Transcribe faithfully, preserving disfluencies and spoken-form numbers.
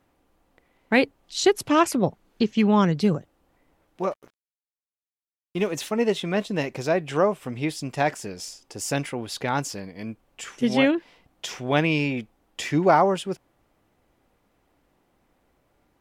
Right? Shit's possible if you want to do it. Well, you know, it's funny that you mentioned that because I drove from Houston, Texas to central Wisconsin in tw- Did you? twenty-two hours with